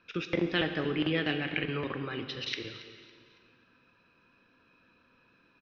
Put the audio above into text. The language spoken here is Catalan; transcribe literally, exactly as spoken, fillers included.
sustenta la teoria de la renormalització.